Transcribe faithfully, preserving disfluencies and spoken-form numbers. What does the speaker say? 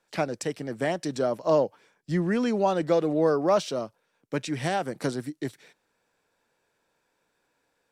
kind of taken advantage of. Oh, you really want to go to war with Russia, but you haven't, because if if